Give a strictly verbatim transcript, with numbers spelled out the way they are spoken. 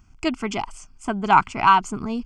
Good for Jess, said the doctor absently.